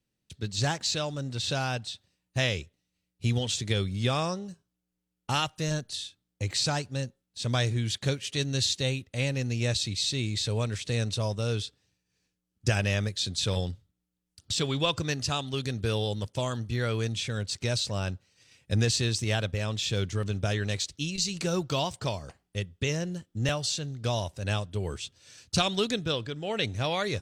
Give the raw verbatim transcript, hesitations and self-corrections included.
But Zach Selman decides, hey, he wants to go young, offense, excitement, somebody who's coached in this state and in the S E C, so understands all those dynamics and so on. So we welcome in Tom Luginbill on the Farm Bureau Insurance guest line, and this is the Out of Bounds Show, driven by your next Easy Go golf car at Ben Nelson Golf and Outdoors. Tom Luginbill, good morning. How are you?